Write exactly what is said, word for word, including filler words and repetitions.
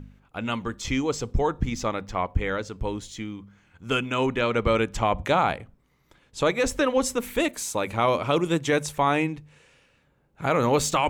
a number two, a support piece on a top pair, as opposed to the no doubt about it top guy. So I guess then what's the fix? Like how how do the Jets find, I don't know, a stopper